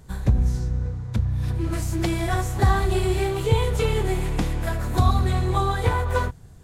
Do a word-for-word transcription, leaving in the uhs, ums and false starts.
Мы с мирозданием едины, как волны моря.